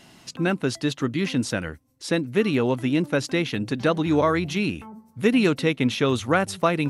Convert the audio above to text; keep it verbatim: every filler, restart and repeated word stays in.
Memphis distribution center, sent video of the infestation to W R E G. Video taken shows rats fighting